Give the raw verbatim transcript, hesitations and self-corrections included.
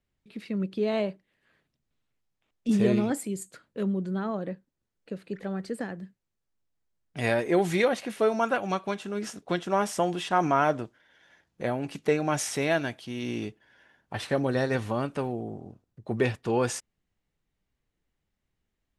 que filme que é, e eu não Sei. assisto. Eu mudo na hora, que eu fiquei traumatizada. É, eu vi, eu acho que foi uma, da- uma continui- continuação do Chamado. É um que tem uma cena que acho que a mulher levanta o, o cobertor assim,